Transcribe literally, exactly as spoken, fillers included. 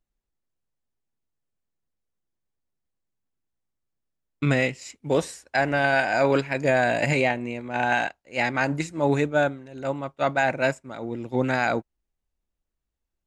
ماشي، بص انا اول حاجه هي يعني ما يعني ما عنديش موهبه من اللي هم بتوع بقى الرسم او الغنى او